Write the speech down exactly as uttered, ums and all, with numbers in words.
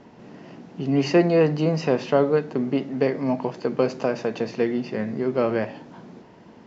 in recent years jeans have struggled to beat back more comfortable styles such as leggings and yoga wear